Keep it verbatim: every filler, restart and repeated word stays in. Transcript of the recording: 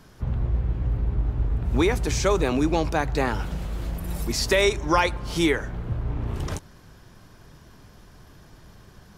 We have to show them we won't back down. We stay right here.